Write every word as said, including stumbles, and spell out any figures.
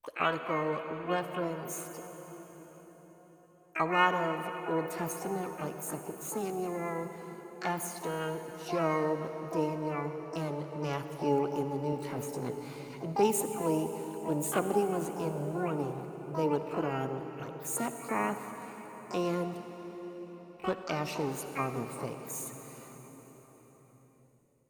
The article referenced a lot of Old Testament, like Second Samuel, Esther, Job, Daniel, and Matthew in the New Testament. And basically, when somebody was in mourning, they would put on like sackcloth and put ashes on their face.